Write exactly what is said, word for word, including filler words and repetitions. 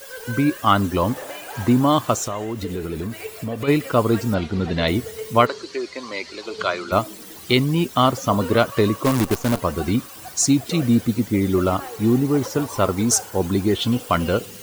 B Anglong, Dima Hasao ജില്ലകളിലും mobile coverage നൽകുന്നതിനായി വടക്ക് കിഴക്കൻ മേഖലകൾക്കായുള്ള എൻ ഇ ആർ സമഗ്ര ടെലികോം വികസന പദ്ധതി സി ടി ഡി പിക്ക് കീഴിലുള്ള യൂണിവേഴ്സൽ സർവീസ് ഒബ്ലിഗേഷൻ ഫണ്ട്